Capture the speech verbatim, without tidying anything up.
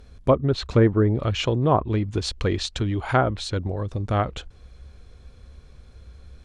But, Miss Clavering, I shall not leave this place till you have said more than that.